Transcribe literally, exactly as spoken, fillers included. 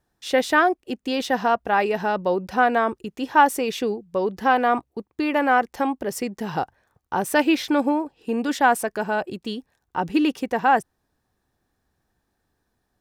शशाङ्क् इत्येषः प्रायः बौद्धानाम् इतिहासेषु बौद्धानाम् उत्पीडनार्थं प्रसिद्धः असहिष्णुः हिन्दुशासकः इति अभिलिखितः अस्ति।